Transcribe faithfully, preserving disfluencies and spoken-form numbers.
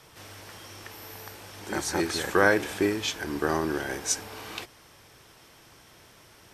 This is fried fish and brown rice.